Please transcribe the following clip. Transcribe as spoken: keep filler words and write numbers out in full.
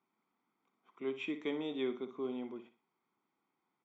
включи комедию какую нибудь